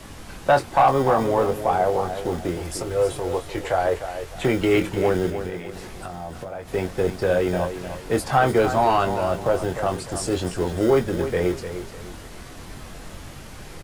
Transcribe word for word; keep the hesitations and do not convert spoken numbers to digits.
That's probably where more of the fireworks would be. Some of the others will look to try to engage more in the debate. Uh, but I think that, uh, you know, as time goes on, uh, President Trump's decision to avoid the debate